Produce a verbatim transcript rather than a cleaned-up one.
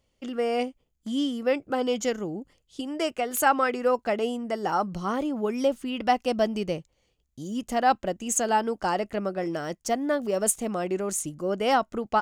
ಇಲ್ವೇ, ಈ ಈವೆಂಟ್ ಮ್ಯಾನೇಜರ್ರು ಹಿಂದೆ ಕೆಲ್ಸ ಮಾಡಿರೋ ಕಡೆಯಿಂದೆಲ್ಲ ಭಾರಿ ಒಳ್ಳೆ ಫೀಡ್‌ಬ್ಯಾಕೇ ಬಂದಿದೆ. ಈ ಥರ ಪ್ರತಿ ಸಲನೂ ಕಾರ್ಯಕ್ರಮಗಳ್ನ ಚೆನ್ನಾಗ್ ವ್ಯವಸ್ಥೆ ಮಾಡಿರೋರು ಸಿಗೋದೇ ಅಪ್ರೂಪ.